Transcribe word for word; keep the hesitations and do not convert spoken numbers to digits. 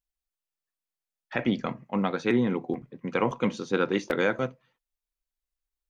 Häbiga on aga selline lugu, et mida rohkem sa seda teistega jagad,